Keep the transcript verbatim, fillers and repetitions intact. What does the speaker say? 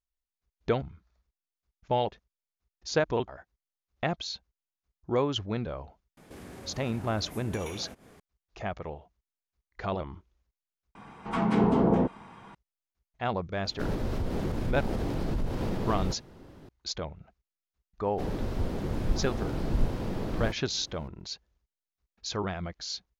dome, vault, sepulchre, apse, rose window, stained glass windows, capital, column, alabaster, metal, bronze, stone, gold, silver, precious stones, ceramics,